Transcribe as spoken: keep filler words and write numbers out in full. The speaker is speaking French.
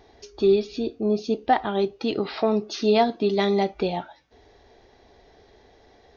ne s'est pas arrêtée aux frontières de l'Angleterre.